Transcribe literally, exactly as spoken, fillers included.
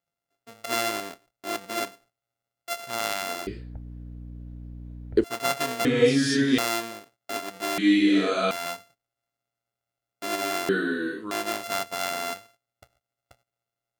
If